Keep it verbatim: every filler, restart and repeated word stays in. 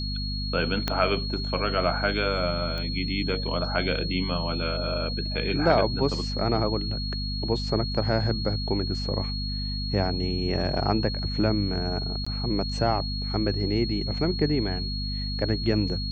طيب انت حابب تتفرج على حاجة جديدة ولا حاجة قديمة، ولا بتح... ايه لا، الحاجات اللي انت بص انا بتفضلها؟ هقول لك. بص انا اكتر حاجه احبها الكوميدي الصراحه. يعني آه، عندك افلام آه، محمد سعد، محمد هنيدي، افلام قديمه يعني كانت جامده.